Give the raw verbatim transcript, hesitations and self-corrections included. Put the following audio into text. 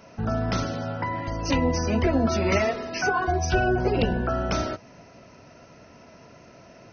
惊奇更绝双亲定。